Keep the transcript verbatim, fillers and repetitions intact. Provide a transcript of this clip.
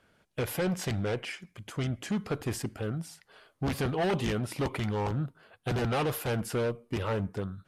A fencing match between two participants with an audience looking on and another fencer behind them.